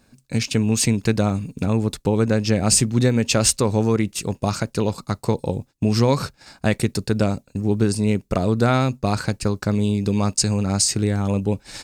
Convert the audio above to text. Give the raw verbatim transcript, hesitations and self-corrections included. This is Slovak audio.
Ešte musím teda na úvod povedať, že asi budeme často hovoriť o páchateľoch ako o mužoch, aj keď to teda vôbec nie je pravda. Páchateľkami domáceho násilia alebo